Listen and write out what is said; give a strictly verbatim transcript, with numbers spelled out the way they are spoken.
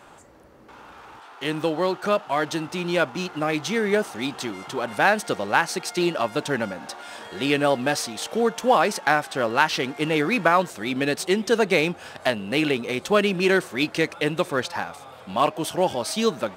In the World Cup, Argentina beat Nigeria three two to advance to the last sixteen of the tournament. Lionel Messi scored twice after lashing in a rebound three minutes into the game and nailing a twenty meter free kick in the first half. Marcos Rojo sealed the